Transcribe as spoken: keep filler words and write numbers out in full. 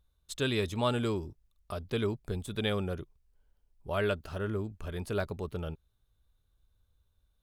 Hostel యజమానులు అద్దెలు పెంచుతూనే ఉన్నారు, వాళ్ళ ధరలు భరించలేకపోతున్నాను.